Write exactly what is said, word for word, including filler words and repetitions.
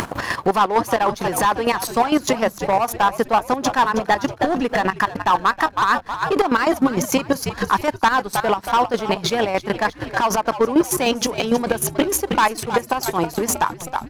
O valor será utilizado em ações de resposta à situação de calamidade pública na capital Macapá e demais municípios afetados pela falta de energia elétrica causada por um incêndio em uma das principais subestações do estado.